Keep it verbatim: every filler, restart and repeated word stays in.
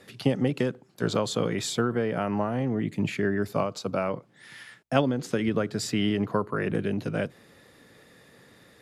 If you can't make it, there's also a survey online where you can share your thoughts about elements that you'd like to see incorporated into that